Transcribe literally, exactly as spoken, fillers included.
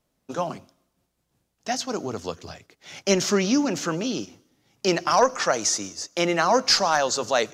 going. That's what it would have looked like. And for you and for me, in our crises and in our trials of life,